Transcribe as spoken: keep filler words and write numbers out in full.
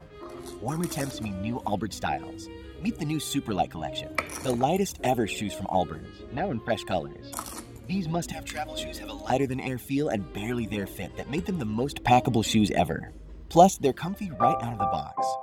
Warm attempts mean new Allbirds styles. Meet the new Superlight collection, the lightest ever shoes from Allbirds, now in fresh colors. These must-have travel shoes have a lighter-than-air feel and barely-there fit that made them the most packable shoes ever. Plus, they're comfy right out of the box.